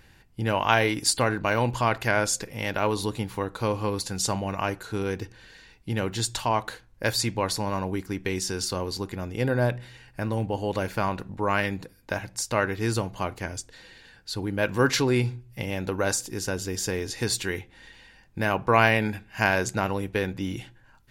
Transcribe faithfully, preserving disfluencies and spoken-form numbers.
you know, I started my own podcast and I was looking for a co-host and someone I could, you know, just talk F C Barcelona on a weekly basis. So I was looking on the internet, and lo and behold, I found Brian that had started his own podcast. So we met virtually, and the rest is, as they say, is history. Now, Brian has not only been the